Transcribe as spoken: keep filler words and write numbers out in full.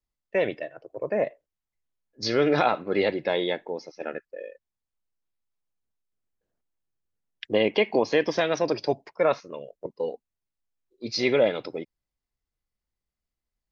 て、みたいなところで、自分が無理やり代役をさせられて、で、結構生徒さんがその時トップクラスの、本当いちいぐらいのとこに